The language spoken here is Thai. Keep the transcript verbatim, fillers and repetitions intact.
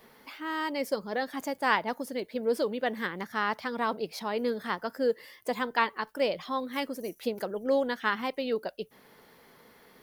ถ้าในส่วนของเรื่องค่าใช้จ่ายถ้าคุณสนิทพิมพ์รู้สึกมีปัญหานะคะทางเรามีอีกช้อยซ์หนึ่งค่ะก็คือจะทำการอัปเกรดห้องให้คุณสนิทพิมพ์กับลูกๆนะคะให้ไปอยู่กับอีก